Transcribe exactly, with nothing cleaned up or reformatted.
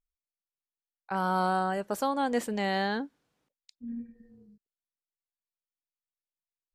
ああ、やっぱそうなんですね。うん。